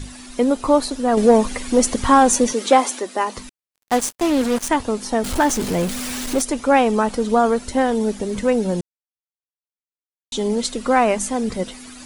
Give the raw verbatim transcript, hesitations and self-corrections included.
In the course of their walk, Mister Palliser suggested that, as things were settled so pleasantly, Mister Grey might as well return with them to England. Mister Grey assented.